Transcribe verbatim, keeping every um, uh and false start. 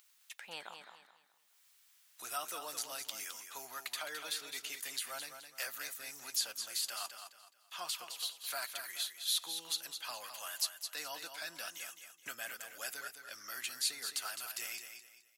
Prenatal. Without the ones like you, who work tirelessly to keep things running, everything would suddenly stop. Hospitals, factories, schools, and power plants, they all depend on you, no matter the weather, emergency, or time of day.